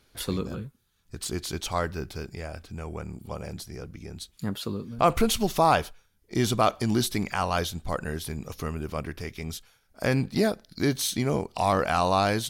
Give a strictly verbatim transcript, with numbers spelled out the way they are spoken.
Absolutely. It's it's it's hard to, to yeah to know when one ends and the other begins. Absolutely. Uh, principle five is about enlisting allies and partners in affirmative undertakings. And yeah, it's, you know, our allies